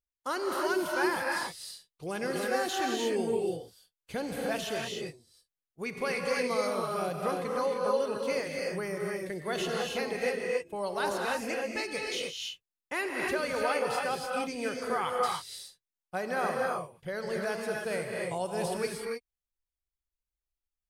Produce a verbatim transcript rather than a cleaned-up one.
Unfun facts. Glenner's fashion rules. Confessions. We play a game of uh, drunk adult or little kid with congressional candidate for Alaska, Nick Begich. And we tell you why to stop eating your Crocs. I know. Apparently that's a thing. All this week.